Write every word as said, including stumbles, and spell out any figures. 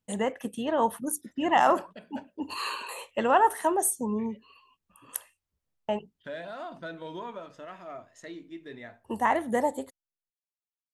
شهادات كتيرة وفلوس كتيرة أوي. الولد خمس سنين. يعني فاه فالموضوع بقى بصراحة سيء جدا يعني. أنت عارف ده نتيجة